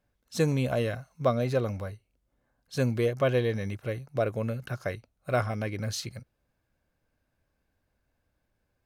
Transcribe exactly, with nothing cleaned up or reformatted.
जोंनि आयआ बाङाइ जालांबाय! जों बे बादायलायनायनिफ्राय बारग'नो थाखाय राहा नागिरनांसिगोन।